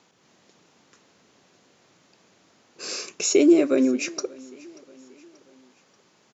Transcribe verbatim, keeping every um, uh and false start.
ксения вонючка